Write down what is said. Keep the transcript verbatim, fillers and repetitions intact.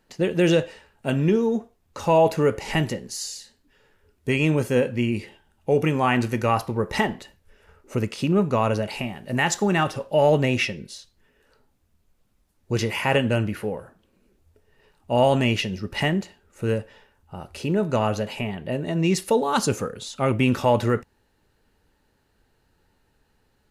So there, there's a, a new call to repentance, beginning with the, the opening lines of the gospel, repent, for the kingdom of God is at hand. And that's going out to all nations, which it hadn't done before. All nations, repent, for the uh, kingdom of God is at hand. And, and these philosophers are being called to repent.